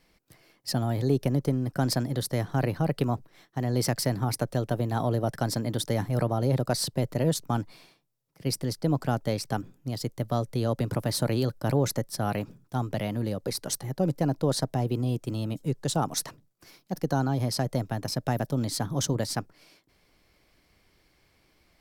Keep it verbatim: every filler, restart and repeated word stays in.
sanoi Liike Nytin kansanedustaja Harri Harkimo. Hänen lisäkseen haastateltavina olivat kansanedustaja eurovaaliehdokas Peter Östman kristillisdemokraateista ja sitten valtio-opin professori Ilkka Ruostetsaari Tampereen yliopistosta. Ja toimittajana tuossa Päivi Neitiniemi Ykkösaamusta. Jatketaan aiheessa eteenpäin tässä päivätunnissa osuudessa.